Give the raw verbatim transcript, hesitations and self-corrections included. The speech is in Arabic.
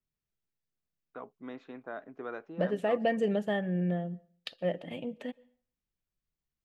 طب ماشي، انت انت بدأتيها بس امتى ساعات اصلا؟ بنزل مثلا. بدأتها امتى؟